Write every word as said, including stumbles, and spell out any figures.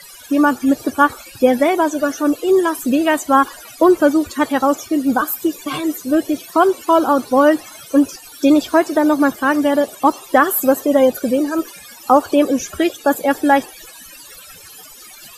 jemanden mitgebracht, der selber sogar schon in Las Vegas war und versucht hat herauszufinden, was die Fans wirklich von Fallout wollen und den ich heute dann nochmal fragen werde, ob das, was wir da jetzt gesehen haben, auch dem entspricht, was er vielleicht